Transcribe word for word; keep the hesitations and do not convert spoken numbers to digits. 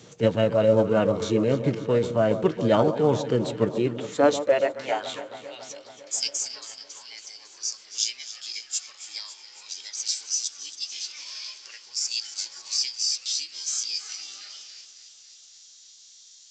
Ele vai agora elaborar o regimento e depois vai partilhá-lo com os restantes partidos à espera que haja.